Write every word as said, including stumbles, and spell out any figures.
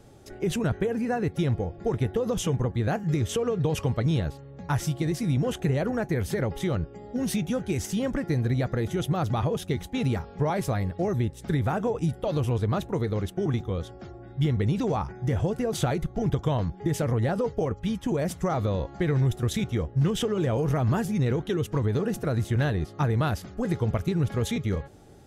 Es una pérdida de tiempo, porque todos son propiedad de solo dos compañías. Así que decidimos crear una tercera opción, un sitio que siempre tendría precios más bajos que Expedia, Priceline, Orbitz, Trivago y todos los demás proveedores públicos. Bienvenido a the hotel site punto com, desarrollado por P dos S Travel. Pero nuestro sitio no solo le ahorra más dinero que los proveedores tradicionales, además puede compartir nuestro sitio